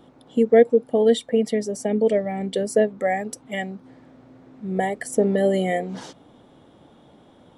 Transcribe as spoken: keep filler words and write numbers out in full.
He worked with Polish painters assembled around Joseph Brant and Maximilian.